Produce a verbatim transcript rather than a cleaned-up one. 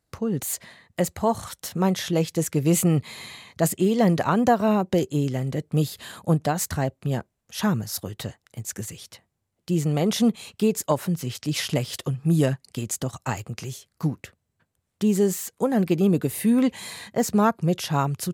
Puls, es pocht mein schlechtes Gewissen. Das Elend anderer beelendet mich und das treibt mir Schamesröte ins Gesicht. Diesen Menschen geht's offensichtlich schlecht und mir geht's doch eigentlich gut. Dieses unangenehme Gefühl, es mag mit Scham zu